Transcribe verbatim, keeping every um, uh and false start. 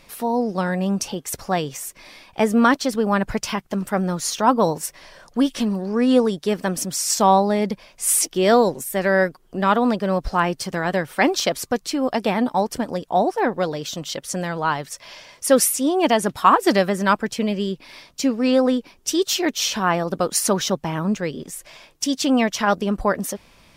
full learning takes place. As much as we want to protect them from those struggles, we can really give them some solid skills that are not only going to apply to their other friendships, but to, again, ultimately all their relationships in their lives. So seeing it as a positive, as an opportunity to really teach your child about social boundaries, teaching your child the importance of